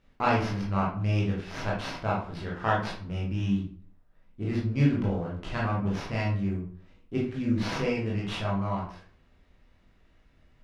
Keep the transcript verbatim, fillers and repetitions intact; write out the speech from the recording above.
Ice is not made of such stuff as your hearts may be. It is mutable and cannot withstand you, if you say that it shall not.